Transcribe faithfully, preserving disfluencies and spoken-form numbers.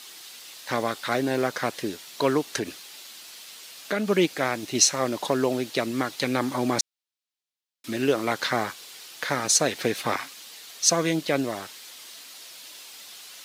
ถ้าว่าขายในราคาถูกก็ลุกขึ้นการบริการที่ชาวนครหลวงเวียงจันทน์มักจะนำเอามาเป็นเรื่องราคาค่าใช้ไฟฟ้าชาวเวียงจันทน์ว่า